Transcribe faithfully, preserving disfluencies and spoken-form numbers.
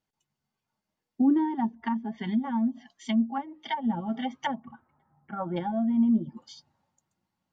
Una de las casas en Lens se encuentra la otra estatua, rodeado de enemigos.